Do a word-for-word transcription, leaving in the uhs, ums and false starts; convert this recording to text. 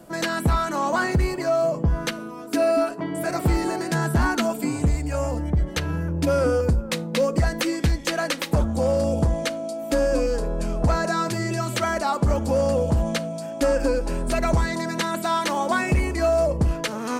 Me not saw no wine him, yo. Yeah, instead of feeling me not saw no feeling, yo. Yeah, go bien deep into the foco. Yeah, where the millions spread out broco. Yeah, instead of wine him, me not saw no wine him, yo.